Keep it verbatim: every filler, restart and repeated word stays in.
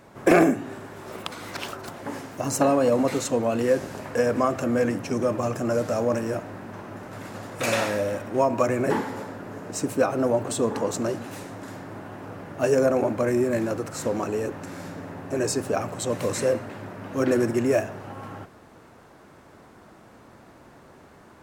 waxaan salaamayaa ummadda Soomaaliyeed ee maanta meel ay joogaan bahalka naga daawanaya ee waan barinay si fiican waan ku soo toosnay ayagana waan barinaynaa dadka Soomaaliyeed inay si fiican ku soo tooseen oo nabadgelyo